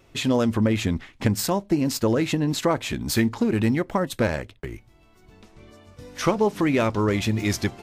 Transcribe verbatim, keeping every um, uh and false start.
additional information, consult the installation instructions included in your parts bag. Trouble-free operation is dependent